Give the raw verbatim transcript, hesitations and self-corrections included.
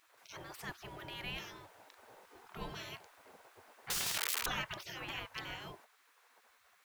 ฉันต้องเสิร์ฟคิมวันนี้ได้ยังรู้ไหมกลายเป็นข่าวใหญ่ไปแล้ว